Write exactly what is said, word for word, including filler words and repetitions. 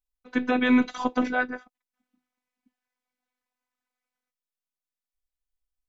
تبدأ بأن تخطط الأهداف.